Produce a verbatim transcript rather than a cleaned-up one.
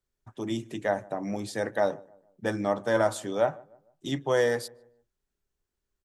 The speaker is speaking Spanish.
turísticas, está muy cerca de- del norte de la ciudad y pues